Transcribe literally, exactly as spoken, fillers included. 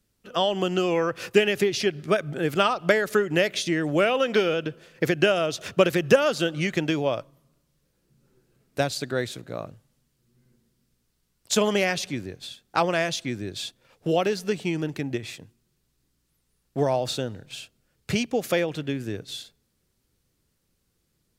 on manure, then if it should, if not bear fruit next year, well and good if it does. But if it doesn't, you can do what? That's the grace of God. So let me ask you this. I want to ask you this. What is the human condition? We're all sinners. People fail to do this.